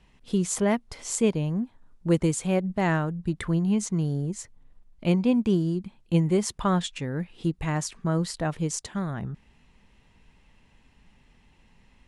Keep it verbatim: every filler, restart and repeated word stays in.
He slept sitting, with his head bowed between his knees, and indeed in this posture he passed most of his time.